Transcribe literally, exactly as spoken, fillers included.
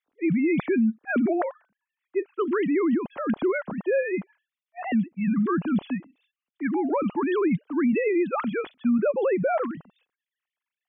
aviation, and more. It's the radio you'll turn to every day. And in emergencies, it will run for nearly three days on just two double A batteries.